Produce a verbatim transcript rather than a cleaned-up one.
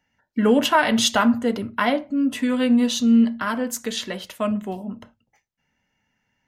Lothar entstammte dem alten thüringischen Adelsgeschlecht von Wurmb.